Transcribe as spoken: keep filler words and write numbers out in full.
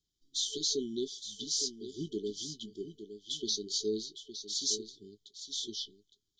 soixante-neuf bis rue de la Ville du Bon, soixante-seize, six cent trente, Sochaux.